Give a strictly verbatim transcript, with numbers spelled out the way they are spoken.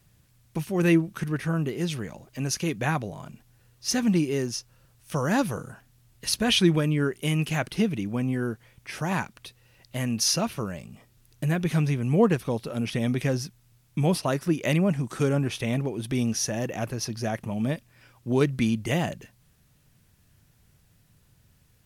before they could return to Israel and escape Babylon. seventy is forever, especially when you're in captivity, when you're trapped and suffering. And that becomes even more difficult to understand because most likely anyone who could understand what was being said at this exact moment would be dead.